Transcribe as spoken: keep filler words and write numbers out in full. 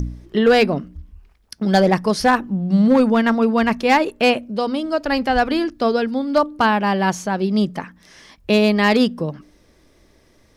Luego, una de las cosas muy buenas, muy buenas que hay es domingo treinta de abril, todo el mundo para la Sabinita en Arico.